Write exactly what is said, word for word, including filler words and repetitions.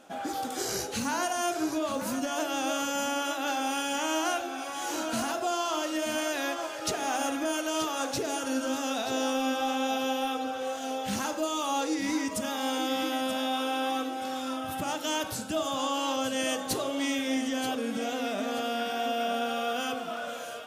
حرم گفتم هوای کربلا کردم هواییتم فقط دور تو میگردم